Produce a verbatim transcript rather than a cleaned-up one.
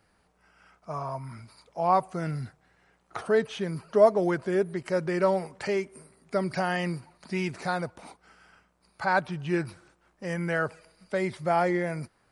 Um, often Christians struggle with it because they don't take sometimes these kind of passages in their face value and